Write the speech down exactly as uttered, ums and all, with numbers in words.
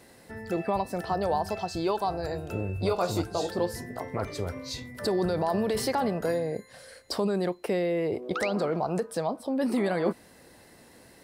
그리고 교환학생 다녀와서 다시 이어가는 음, 이어갈 맞지, 수 있다고 맞지. 들었습니다. 맞지 맞지. 이제 오늘 마무리 시간인데 저는 이렇게 입단한 지 얼마 안 됐지만 선배님이랑 여기